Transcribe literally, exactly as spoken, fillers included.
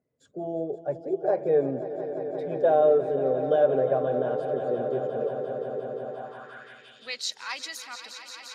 School, I think back in two thousand eleven, I got my master's in digital. Which I just have to